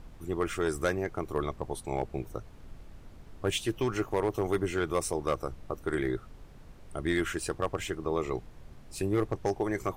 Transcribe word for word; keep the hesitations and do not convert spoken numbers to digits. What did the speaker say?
в небольшое здание контрольно-пропускного пункта. Почти тут же к воротам выбежали два солдата, открыли их. Объявившийся прапорщик доложил. «Сеньор подполковник нахмурился.